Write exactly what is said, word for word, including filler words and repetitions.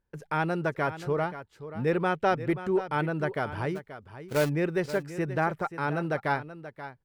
आनन्दका छोरा, निर्माता बिट्टू आनन्दका भाइ र निर्देशक सिद्धार्थ आनन्दका